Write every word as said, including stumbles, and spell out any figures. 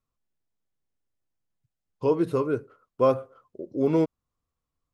Tabii tabii. Bak onu